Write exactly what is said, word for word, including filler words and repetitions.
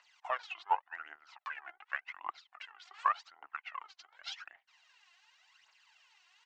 Christ was not merely the supreme individualist, but he was the first individualist in history.